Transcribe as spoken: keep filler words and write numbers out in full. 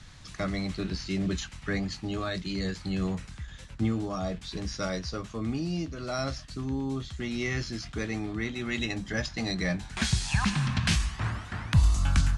coming into the scene, which brings new ideas, new new vibes inside. So for me, the last two, three years is getting really, really interesting again.